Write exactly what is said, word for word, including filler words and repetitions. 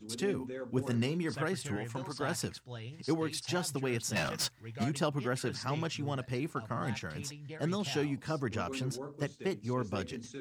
too, with the Name Your Price tool from Progressive. It works just the way it sounds. You tell Progressive how much you want to pay for car insurance, and they'll show you coverage options that fit your budget.